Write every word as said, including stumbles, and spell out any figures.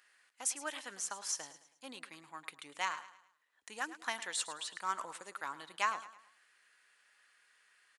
As he would have himself said, any greenhorn could do that. The young planter's horse had gone over the ground at a gallop.